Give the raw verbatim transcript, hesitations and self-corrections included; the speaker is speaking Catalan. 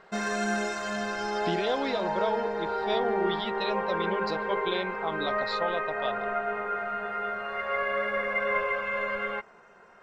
Tireu-hi el brou i feu-ho bullir trenta minuts a foc lent amb la cassola tapada.